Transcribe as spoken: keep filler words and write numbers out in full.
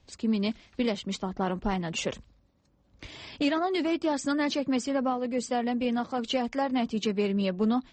kimini Birləşmiş Ştatların payına düşür. İranın nüvə iddiasının əl çəkməsi ilə bağlı göstərilən beynəlxalq cəhətlər nəticə verməyib. Bunu